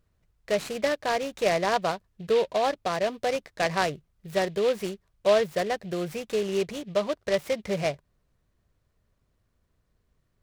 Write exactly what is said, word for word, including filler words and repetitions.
कशीदाकारी के अलावा दो और पारंपरिक कढ़ाई, ज़रदोज़ी और ज़लकदोज़ी के लिए भी बहुत प्रसिद्ध है।